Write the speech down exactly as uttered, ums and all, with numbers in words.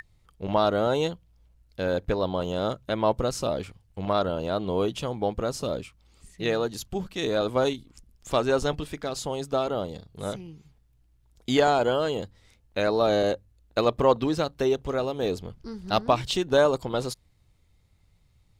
Uma aranha é, pela manhã é mau presságio. Uma aranha à noite é um bom presságio. Sim. E aí ela diz, por quê? Ela vai fazer as amplificações da aranha, né? Sim. E a aranha, ela, é, ela produz a teia por ela mesma. Uhum. A partir dela, começa a